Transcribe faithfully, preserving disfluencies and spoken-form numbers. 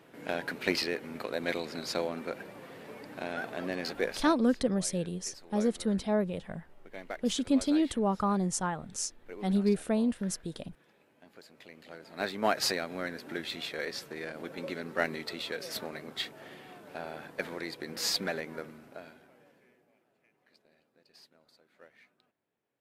uh, completed it and got their medals and so on. But uh, and then there's a bit of Count looked at Mercedes as if to interrogate her, but she continued to walk on in silence, and he refrained from speaking. And put some clean clothes on. As you might see, I'm wearing this blue T-shirt. It's the uh, we've been given brand new T-shirts this morning, which uh, everybody's been smelling them. Uh,